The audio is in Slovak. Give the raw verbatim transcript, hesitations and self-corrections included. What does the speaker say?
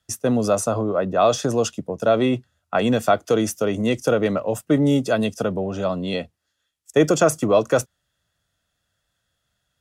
systému zasahujú aj ďalšie zložky potravy a iné faktory, z ktorých niektoré vieme ovplyvniť a niektoré bohužiaľ nie. V tejto časti Worldcast